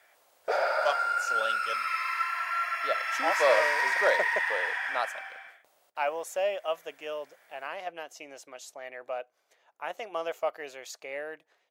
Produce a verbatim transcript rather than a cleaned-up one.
Fucking Slinkin. Yeah, Chufa is great, but not Slinkin. I will say, of the guild, and I have not seen this much slander, but I think motherfuckers are scared